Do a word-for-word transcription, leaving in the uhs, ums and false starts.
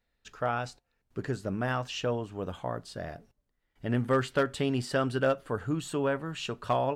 Christ, because the mouth shows where the heart's at. And in verse thirteen, he sums it up, for whosoever shall call